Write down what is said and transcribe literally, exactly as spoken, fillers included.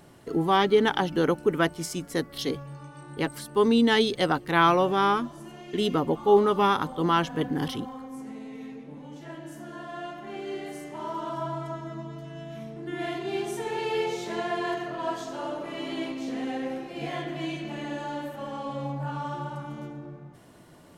je uváděna až do roku dva tisíce tři. Jak vzpomínají Eva Králová, Líba Vokounová a Tomáš Bednařík.